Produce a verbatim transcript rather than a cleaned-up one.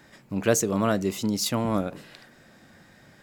Donc là, c'est vraiment la définition... Euh,